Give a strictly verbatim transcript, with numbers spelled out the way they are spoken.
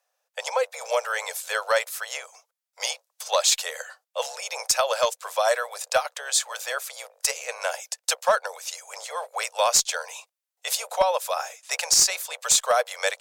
And you might be wondering if they're right for you. Meet PlushCare, a leading telehealth provider with doctors who are there for you day and night to partner with you in your weight loss journey. If you qualify, they can safely prescribe you medication